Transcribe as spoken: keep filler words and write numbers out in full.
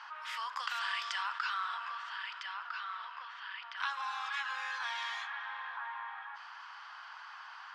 Vocalfy dot com. Vocalfy dot com. I won't ever let